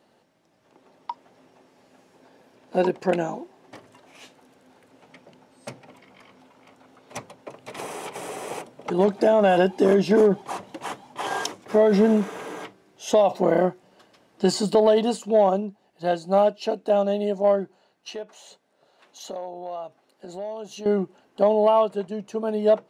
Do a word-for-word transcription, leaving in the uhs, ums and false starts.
let it print out. You look down at it, there's your version software. This is the latest one. It has not shut down any of our chips. So uh, as long as you don't allow it to do too many up,